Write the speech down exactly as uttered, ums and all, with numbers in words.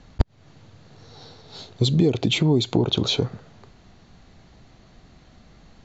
сбер ты чего испортился